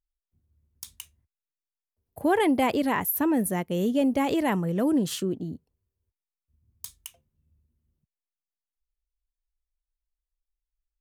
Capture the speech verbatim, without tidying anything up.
Koren da'ira a saman zagayayyen da'ira mai launin shuɗi.